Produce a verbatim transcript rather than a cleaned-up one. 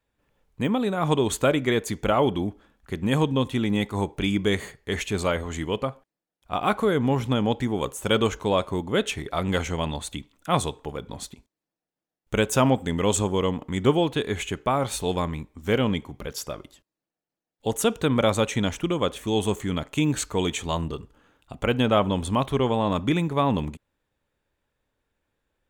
Nemali náhodou starí Gréci pravdu, keď nehodnotili niekoho príbeh ešte za jeho života? A ako je možné motivovať stredoškolákov k väčšej angažovanosti a zodpovednosti? Pred samotným rozhovorom mi dovolte ešte pár slovami Veroniku predstaviť. Od septembra začína študovať filozofiu na King's College London a prednedávnom zmaturovala na bilingválnom